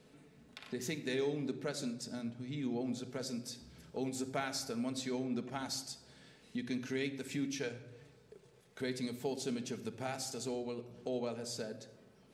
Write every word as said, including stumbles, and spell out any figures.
They think they own the present, and he who owns the present owns the past, and once you own the past, you can create the future, creating a false image of the past, as Orwell, Orwell has said.